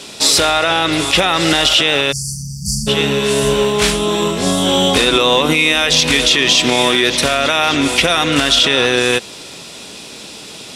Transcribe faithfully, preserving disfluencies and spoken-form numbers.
سرم کم نشه الهی اشک چشمای ترم کم نشه.